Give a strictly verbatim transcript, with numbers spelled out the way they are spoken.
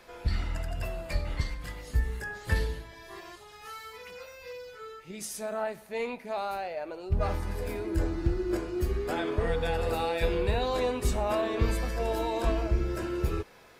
He said, I think I am in love with you. I've heard that lie a million times before.